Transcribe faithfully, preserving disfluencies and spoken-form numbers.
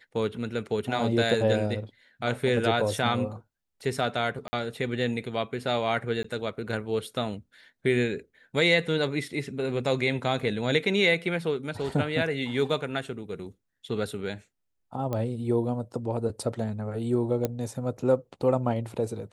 पहुँच मतलब पहुँचना हाँ ये होता तो है है जल्दी। यार। और नौ फिर बजे रात पहुंचना शाम को होगा। छः सात आठ आ, छः बजे निकल वापस आओ, आठ बजे तक वापस घर पहुँचता हूँ। फिर वही है, तो अब इस इस बताओ गेम कहाँ खेलूंगा, लेकिन ये है कि मैं सो, मैं सोच रहा हूँ यार ये योगा करना शुरू करूँ सुबह सुबह। हाँ भाई, योगा मतलब बहुत अच्छा प्लान है भाई। योगा करने से मतलब थोड़ा माइंड फ्रेश रहता